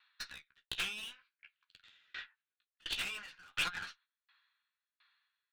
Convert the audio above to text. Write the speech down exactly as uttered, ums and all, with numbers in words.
Take the cane. The cane is now plastic.